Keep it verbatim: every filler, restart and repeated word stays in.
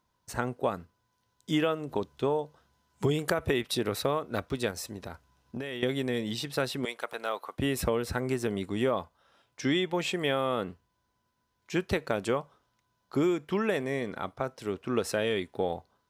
상권 이런 곳도 무인 카페 입지로서 나쁘지 않습니다. 네, 여기는 이십사 시 무인 카페 나우커피 서울 상계점이고요. 주위 보시면 주택가죠. 그 둘레는 아파트로 둘러싸여 있고